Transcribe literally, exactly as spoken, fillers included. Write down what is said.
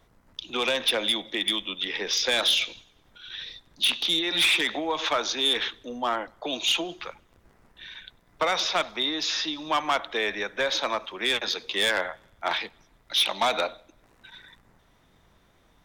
durante ali o período de recesso, de que ele chegou a fazer uma consulta para saber se uma matéria dessa natureza, que é a, a chamada